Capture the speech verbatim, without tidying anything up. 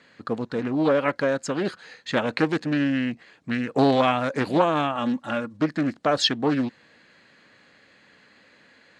הרכבות האלה, הוא רק היה צריך שהרכבת מ... מ... או האירוע הבלתי נתפס שבו יהיו